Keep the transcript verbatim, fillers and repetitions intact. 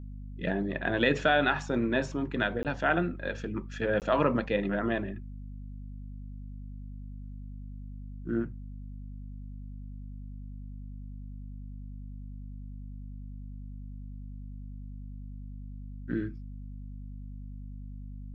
يعني انا لقيت فعلا احسن ناس ممكن اقابلها فعلا في الم- في, في اغرب مكاني بامانه يعني. مم. مم.